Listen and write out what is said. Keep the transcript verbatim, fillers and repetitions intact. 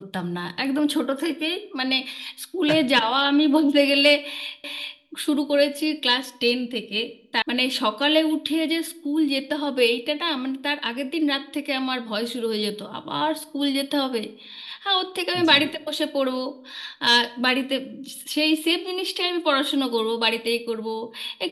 করতাম না একদম ছোট থেকেই। মানে স্কুলে যাওয়া আমি বলতে গেলে শুরু করেছি ক্লাস টেন থেকে। তার মানে সকালে উঠে যে স্কুল যেতে হবে এইটা না, মানে তার আগের দিন রাত থেকে আমার ভয় শুরু হয়ে যেত, আবার স্কুল যেতে হবে। হ্যাঁ, ওর থেকে আমি জি। বাড়িতে বসে পড়বো। আহ, বাড়িতে সেই সেম জিনিসটাই আমি পড়াশুনো করব, বাড়িতেই করব।